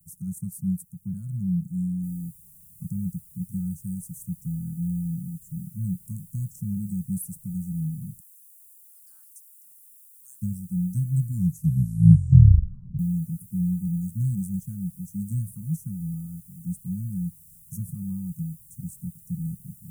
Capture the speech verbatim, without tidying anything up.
когда что-то становится популярным, и потом это превращается в что-то не, в общем, ну, то, то, к чему люди относятся с подозрением. Ну да, типа того. Даже там, да любой вообще момент, там, какой не угодно возьми, изначально, короче, идея хорошая была, а как бы исполнение захромало там через сколько-то лет, например.